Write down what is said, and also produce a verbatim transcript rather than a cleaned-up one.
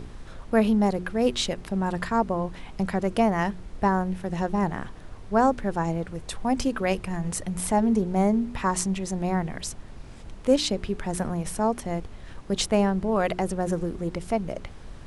where he met a great ship from Maracaibo and Cartagena, bound for the Havana, well provided with twenty great guns and seventy men, passengers, and mariners. This ship he presently assaulted, which they on board as resolutely defended.